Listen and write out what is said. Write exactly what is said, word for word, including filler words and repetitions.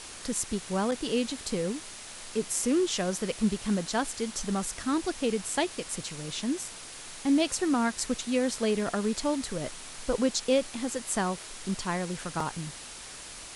to speak well at the age of two. It soon shows that it can become adjusted to the most complicated psychic situations, and makes remarks which years later are retold to it, but which it has itself entirely forgotten.